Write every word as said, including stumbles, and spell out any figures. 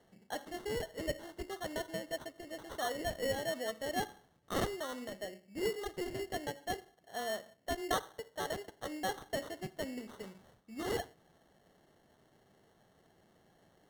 अच्छे से इलेक्ट्रिसिटी को कंडक्ट नहीं कर सकते, जैसे soil, air, water and non metal. These material conductor conduct current under specific condition. ये